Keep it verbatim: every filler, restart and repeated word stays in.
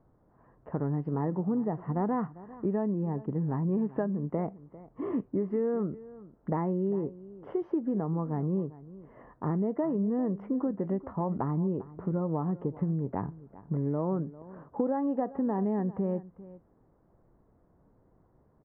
결혼하지 말고 혼자 살아라 이런 이야기를 많이 했었는데 요즘 나이 칠십이 넘어가니 아내가 있는 친구들을 더 많이 부러워하게 됩니다. 물론 호랑이 같은 아내한테